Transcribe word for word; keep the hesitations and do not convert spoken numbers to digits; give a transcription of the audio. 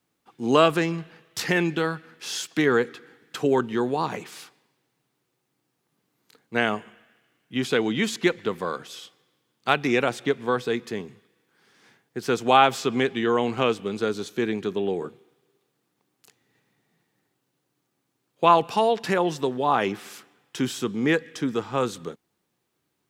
loving, tender spirit toward your wife. Now, you say, well, you skipped a verse. I did. I skipped verse eighteen. It says, wives, submit to your own husbands as is fitting to the Lord. While Paul tells the wife to submit to the husband,